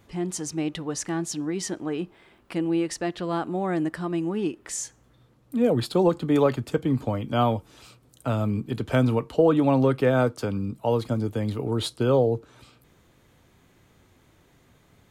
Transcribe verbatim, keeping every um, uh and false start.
Pence has made to Wisconsin recently. Can we expect a lot more in the coming weeks? Yeah, we still look to be like a tipping point. Now, um, it depends on what poll you want to look at and all those kinds of things, but we're still